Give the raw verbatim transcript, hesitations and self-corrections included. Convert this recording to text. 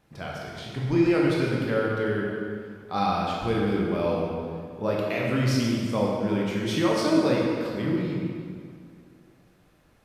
Fantastic. She completely understood the character. Uh, she played it really well. Like, every scene felt really true. She also, like, clearly